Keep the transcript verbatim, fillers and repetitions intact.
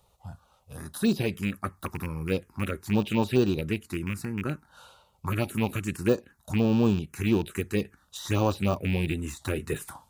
はいえー、つい最近あったことなので、まだ気持ちの整理ができていませんが、真夏の果実でこの思いにけりをつけて幸せな思い出にしたいですと。